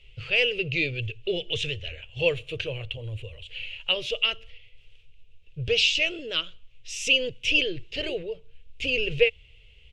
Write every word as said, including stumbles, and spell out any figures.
själv Gud och, och så vidare har förklarat honom för oss. Alltså att bekänna sin tilltro till vem